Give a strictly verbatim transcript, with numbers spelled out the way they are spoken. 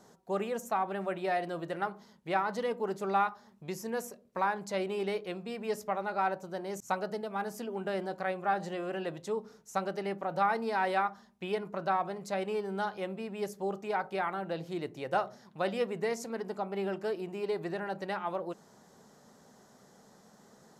Courier സ്ഥാപനം വഴിയായിരുന്നു വിതരണം. വ്യാജനെക്കുറിച്ചുള്ള ബിസിനസ് പ്ലാൻ ചൈനയിലെ എം ബി ബി എസ് പഠനകാലത്ത് തന്നെ സംഘത്തിന്റെ മനസ്സിൽ ഉണ്ട് എന്ന് ക്രൈംബ്രാഞ്ചിന് വിവരം ലഭിച്ചു. സംഘത്തിലെ പ്രധാനിയായ പി എൻ പ്രതാപൻ ചൈനയിൽ നിന്ന് എം ബി ബി എസ് പൂർത്തിയാക്കിയാണ് ഡൽഹിയിലെത്തിയത്. വലിയ വിദേശ മരുന്ന് കമ്പനികൾക്ക് ഇന്ത്യയിലെ വിതരണത്തിന് അവർ